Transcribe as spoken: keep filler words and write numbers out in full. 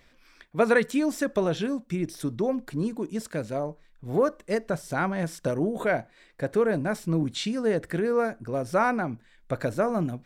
Возвратился, положил перед судом книгу и сказал: «Вот эта самая старуха, которая нас научила и открыла глаза нам, показала нам